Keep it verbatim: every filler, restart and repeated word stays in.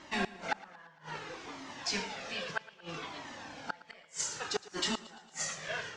to be playing like this, just the two of us.